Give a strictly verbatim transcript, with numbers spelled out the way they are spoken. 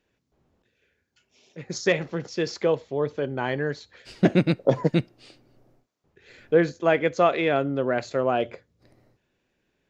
San Francisco fourth and Niners. There's like it's all, you know, and the rest are like